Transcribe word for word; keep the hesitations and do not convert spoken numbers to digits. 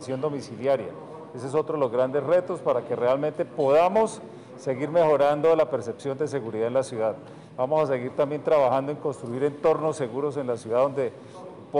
domiciliaria. Ese es otro de los grandes retos para que realmente podamos seguir mejorando la percepción de seguridad en la ciudad. Vamos a seguir también trabajando en construir entornos seguros en la ciudad donde